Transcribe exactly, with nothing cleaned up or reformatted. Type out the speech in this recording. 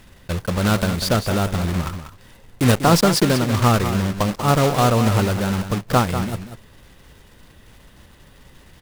Kabanatang isa, talatang lima. Inatasan sila ng hari ng pang-araw-araw na halaga ng pagkain at